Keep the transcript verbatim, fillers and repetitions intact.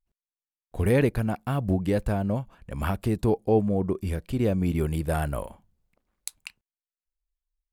Kũrerĩkana ambunge atano nĩ mahakĩtwo o mũndũ ihaki rĩa mirioni ithano.